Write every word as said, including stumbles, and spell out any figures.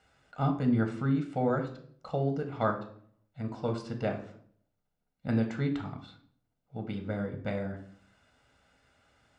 Up in your free forest, cold at heart and close to death, and the treetops will be very bare.